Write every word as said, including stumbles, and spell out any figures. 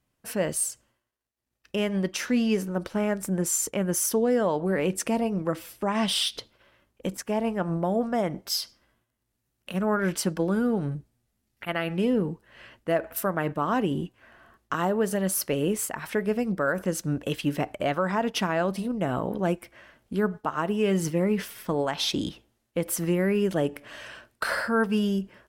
surface in the trees and the plants and the, and the soil where it's getting refreshed. It's getting a moment in order to bloom. And I knew that for my body, I was in a space after giving birth, as if you've ever had a child, you know, like your body is very fleshy. It's very like curvy,